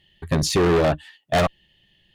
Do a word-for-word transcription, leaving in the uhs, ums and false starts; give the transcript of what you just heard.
and Syria, and